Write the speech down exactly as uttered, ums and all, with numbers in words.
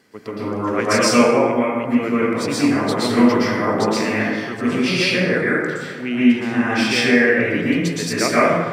with the world, right? So, so we could see how it's going to work. If we share, we can share a link to discover